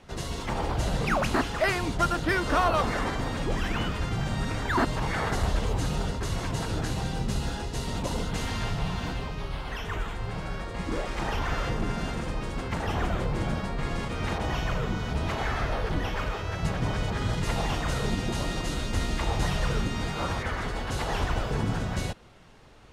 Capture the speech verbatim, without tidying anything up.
Aim for the two columns!